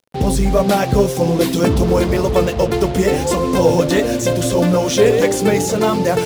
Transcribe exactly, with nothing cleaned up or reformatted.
Ozýváme jako folletto, je to moje milované období. Som v pohodě, si tu so mnou, že tak smej sa na mňa.